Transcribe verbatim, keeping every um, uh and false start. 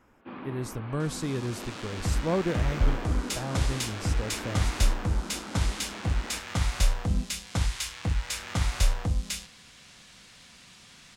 It is the mercy, it is the grace, slow to anger, abounding in steadfast love.